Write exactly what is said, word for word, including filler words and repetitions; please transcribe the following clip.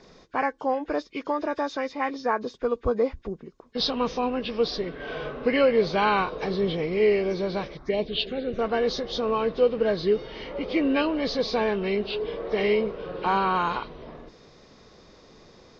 para compras e contratações realizadas pelo poder público. Isso é uma forma de você priorizar as engenheiras, as arquitetas que fazem um trabalho excepcional em todo o Brasil e que não necessariamente têm a